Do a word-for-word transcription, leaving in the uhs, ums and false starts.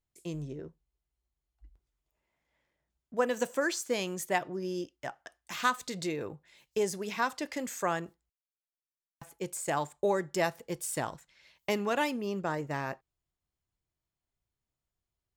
in you. One of the first things that we have to do is we have to confront death itself or death itself. And what I mean by that